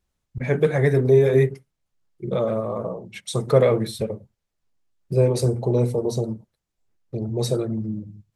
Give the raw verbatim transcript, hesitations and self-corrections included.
بحب الحاجات اللي هي ايه، آه مش مسكرة أوي الصراحة، زي مثلا الكنافة مثلا، مثلا